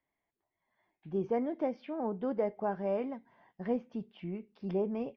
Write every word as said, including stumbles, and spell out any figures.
Des annotations au dos d'aquarelles restituent qu'il aimait